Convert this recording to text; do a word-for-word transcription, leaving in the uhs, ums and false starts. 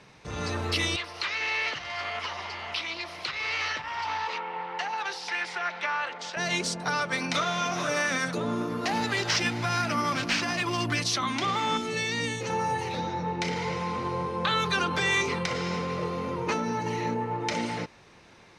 I've been going every chip out on the table, bitch, I'm all in. I'm gonna be